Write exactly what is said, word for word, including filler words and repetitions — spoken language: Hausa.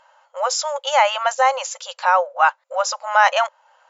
wasu iyaye maza ne suke kawowa, wasu kuma 'yan